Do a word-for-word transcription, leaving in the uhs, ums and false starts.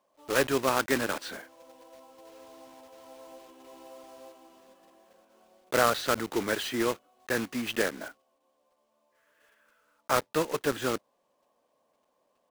Ledová generace. Prása du Commercio tentýž den. A to otevřel